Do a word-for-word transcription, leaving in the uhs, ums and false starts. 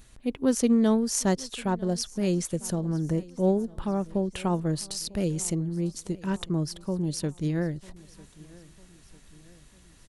It was in no such troublous ways that Solomon, the all-powerful, traversed space and reached the utmost corners of the earth.